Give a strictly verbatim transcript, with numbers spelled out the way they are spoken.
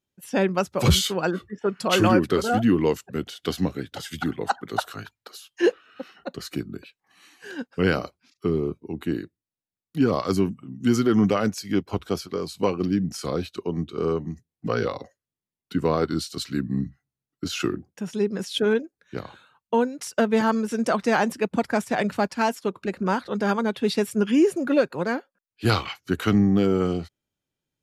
erzählen, was bei was? uns so alles nicht so toll läuft, das oder? Video läuft mit. Das mache ich. Das Video läuft mit. Das kann ich. Das, das geht nicht. Naja, äh, okay. Ja, also wir sind ja nun der einzige Podcast, der das wahre Leben zeigt. Und ähm, naja, die Wahrheit ist, das Leben ist schön. Das Leben ist schön. Ja. Und äh, wir haben, sind auch der einzige Podcast, der einen Quartalsrückblick macht. Und da haben wir natürlich jetzt ein Riesenglück, oder? Ja, wir können... Äh,